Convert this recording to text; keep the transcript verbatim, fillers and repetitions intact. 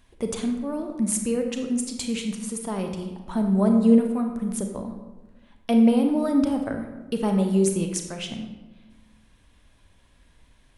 the temporal and spiritual institutions of society upon one uniform principle, and man will endeavor, if I may use the expression,